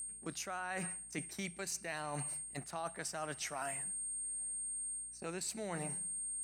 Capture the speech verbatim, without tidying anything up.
would try to keep us down and talk us out of trying. So this morning,